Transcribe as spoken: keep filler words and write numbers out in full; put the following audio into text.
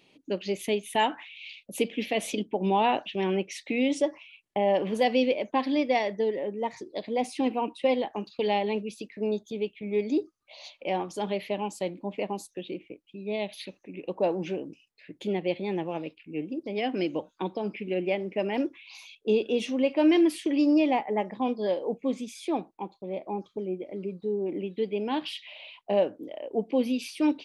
Donc, j'essaye ça. C'est plus facile pour moi, je m'en excuse. Euh, vous avez parlé de, de, de la relation éventuelle entre la linguistique cognitive et Culioli, et en faisant référence à une conférence que j'ai faite hier sur quoi, où je, qui n'avait rien à voir avec Culioli d'ailleurs, mais bon, en tant que culiolienne quand même. Et, et je voulais quand même souligner la, la grande opposition entre les, entre les, les, deux, les deux démarches, euh, opposition